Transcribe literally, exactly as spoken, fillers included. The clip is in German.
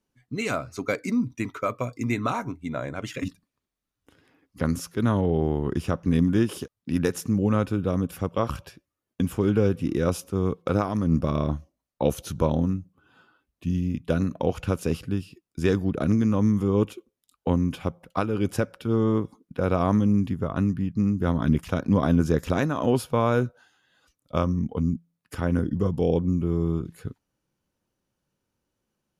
Näher, sogar in den Körper, in den Magen hinein. Habe ich recht? Ganz genau. Ich habe nämlich die letzten Monate damit verbracht, in Fulda die erste Ramenbar aufzubauen, die dann auch tatsächlich sehr gut angenommen wird, und habe alle Rezepte der Ramen, die wir anbieten. Wir haben eine nur eine sehr kleine Auswahl ähm, und keine überbordende